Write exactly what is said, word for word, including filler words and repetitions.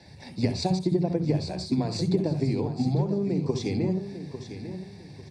Για σας και για τα παιδιά σας. Μαζί και τα δύο, μόνο με είκοσι εννέα